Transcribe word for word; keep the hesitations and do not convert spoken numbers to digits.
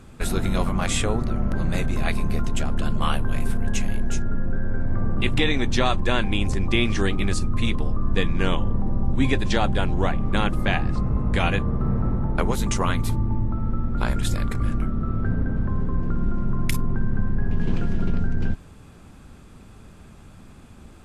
I was looking over my shoulder. Well, maybe I can get the job done my way for a change. If getting the job done means endangering innocent people, then no. We get the job done right, not fast. Got it? I wasn't trying to... I understand, Commander.